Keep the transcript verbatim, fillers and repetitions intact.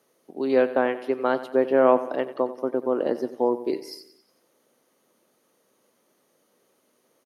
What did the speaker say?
We are currently much better off and comfortable as a four-piece.